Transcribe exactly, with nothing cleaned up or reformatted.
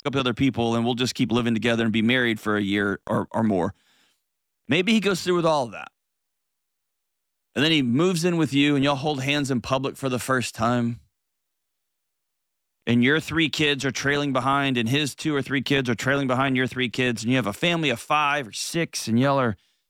up with other people and we'll just keep living together and be married for a year or, or more. Maybe he goes through with all of that. And then he moves in with you and y'all hold hands in public for the first time. And your three kids are trailing behind and his two or three kids are trailing behind your three kids. And you have a family of five or six and y'all are